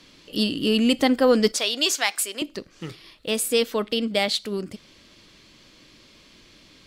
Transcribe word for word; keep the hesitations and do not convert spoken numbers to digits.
ಇಲ್ಲಿ ತನಕ ಒಂದು ಚೈನೀಸ್ ವ್ಯಾಕ್ಸಿನ್ ಇತ್ತು, S A fourteen dash to ಅಂತ.